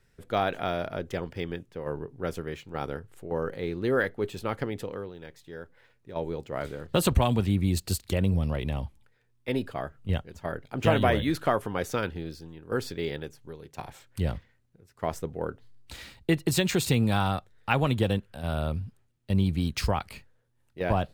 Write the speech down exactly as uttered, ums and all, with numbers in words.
I've got a, a down payment or reservation rather for a Lyriq, which is not coming till early next year. The all-wheel drive there. That's the problem with E Vs, just getting one right now. Any car. Yeah. It's hard. I'm trying yeah, to buy right. a used car for my son who's in university, and it's really tough. Yeah. It's across the board. It, it's interesting. Uh, I want to get an, uh, an E V truck. Yeah. But